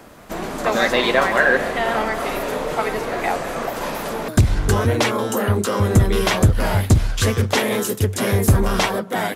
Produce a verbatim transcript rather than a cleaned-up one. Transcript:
Don't work. Say you don't work. Yeah, I don't work anymore. Probably just work out. Wanna know where I'm going? Let me holler back. Check the plans, it depends. I'ma holler back.